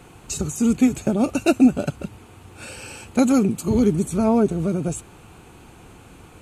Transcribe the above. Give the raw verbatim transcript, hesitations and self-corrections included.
とかするって言ったやろ例えばここに三つ葉多いとかまだ出して